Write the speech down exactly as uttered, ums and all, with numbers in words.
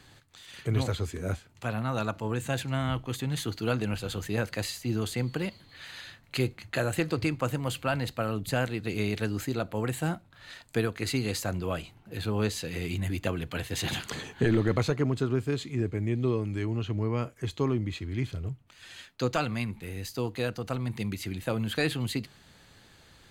en no, esta sociedad. Para nada, la pobreza es una cuestión estructural de nuestra sociedad, que ha existido siempre, que cada cierto tiempo hacemos planes para luchar y, y reducir la pobreza, pero que sigue estando ahí. Eso es eh, inevitable, parece ser. Eh, lo que pasa es que muchas veces, y dependiendo de donde uno se mueva, esto lo invisibiliza, ¿no? Totalmente, esto queda totalmente invisibilizado. En Euskadi es un sitio